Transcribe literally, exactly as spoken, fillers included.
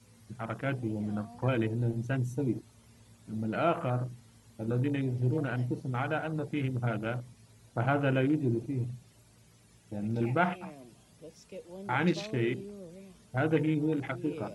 حركاته ومن أقواله إنه إنسان سوي. أما الآخر الذين يظهرون أنفسهم على أن فيهم هذا، فهذا لا يوجد فيه، لأن البحث عن الشيء هذه هي الحقيقة.